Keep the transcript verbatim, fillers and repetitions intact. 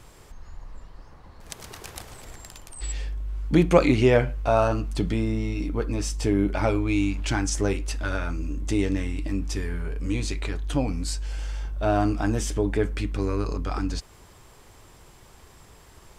We've brought you here um, to be witness to how we translate um, D N A into music or tones, um, and this will give people a little bit understanding.